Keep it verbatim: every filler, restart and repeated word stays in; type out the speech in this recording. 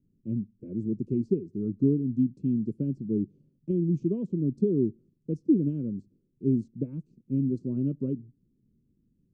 And that is what the case is. They're a good and deep team defensively. And we should also know, too, that Steven Adams is back in this lineup, right?